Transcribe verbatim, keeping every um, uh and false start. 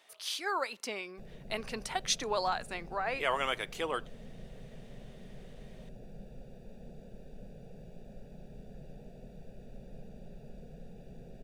curating and contextualizing, right? Yeah, we're gonna make a killer.